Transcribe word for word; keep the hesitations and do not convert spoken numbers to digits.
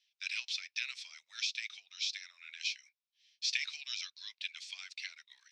that helps identify where stakeholders stand on an issue. Stakeholders are grouped into five categories.